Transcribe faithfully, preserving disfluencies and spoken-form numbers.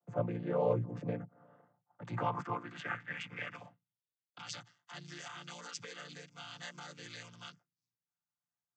familie og julesmænd. Og de kan forstå, at vi kan sige, hvad som er nu. Altså, han vil have nogen, der spiller lidt, men han er en meget vellevende mand.